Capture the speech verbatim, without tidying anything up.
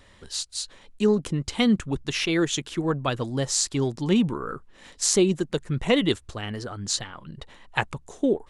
Ill content with the share secured by the less skilled laborer, say that the competitive plan is unsound at the core.